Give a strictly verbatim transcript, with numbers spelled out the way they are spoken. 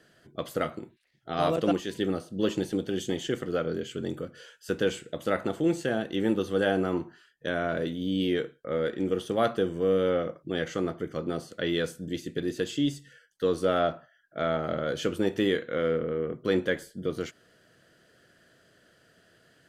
абстрактно. А Але в тому так... числі в нас блочний симетричний шифр, зараз я швиденько, це теж абстрактна функція, і він дозволяє нам е, її е, інверсувати в, ну, якщо, наприклад, у нас ей і ес двісті п'ятдесят шість, то за, е, щоб знайти е, plain text до